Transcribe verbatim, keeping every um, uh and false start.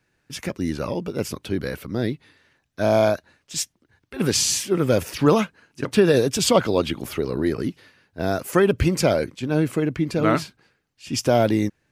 It's a couple of years old, but that's not too bad for me. Uh, just a bit of a sort of a thriller. Yep. It's a psychological thriller, really. Uh, Freida Pinto. Do you know who Freida Pinto no. is? She starred in